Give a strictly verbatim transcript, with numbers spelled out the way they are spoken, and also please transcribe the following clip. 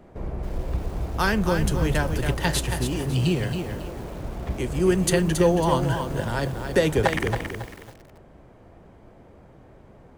I'm going to wait out the catastrophe in here. If you intend to go on, then I beg of you,